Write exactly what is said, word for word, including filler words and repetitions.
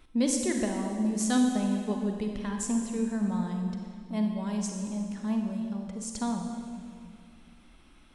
Mister Bell knew something of what would be passing through her mind, and wisely and kindly held his tongue.